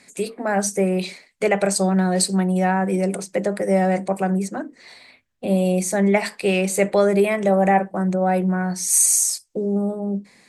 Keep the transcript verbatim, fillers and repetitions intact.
estigmas de, de la persona, de su humanidad y del respeto que debe haber por la misma, eh, son las que se podrían lograr cuando hay más